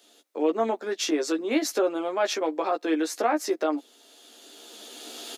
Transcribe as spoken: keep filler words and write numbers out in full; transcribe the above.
в одному ключі. З однієї сторони ми бачимо багато ілюстрацій, там